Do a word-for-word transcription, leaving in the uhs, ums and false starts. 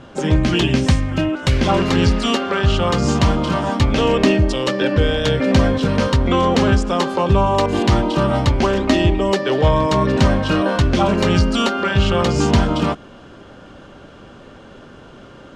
Increase. Life is too precious. No need to the beg. No waste time for love. When you know the work. Life is too precious.